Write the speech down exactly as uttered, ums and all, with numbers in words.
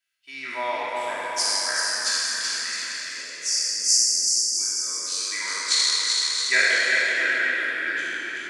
He evolved plants with those lyrics. Yet